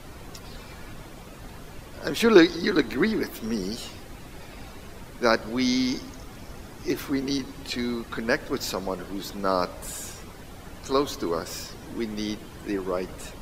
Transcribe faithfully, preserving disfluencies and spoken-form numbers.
I'm sure you'll agree with me that we, if we need to connect with someone who's not close to us, we need the right